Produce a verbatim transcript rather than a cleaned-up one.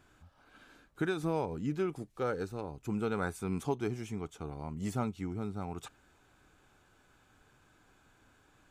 그래서 이들 국가에서 좀 전에 말씀 서두에 해주신 것처럼 이상기후 현상으로